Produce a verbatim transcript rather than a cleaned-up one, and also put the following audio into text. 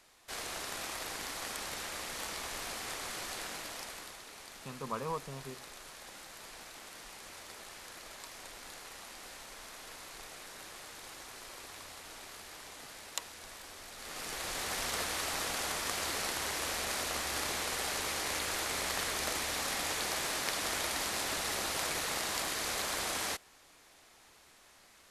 Can तो बड़े होते हैं फिर।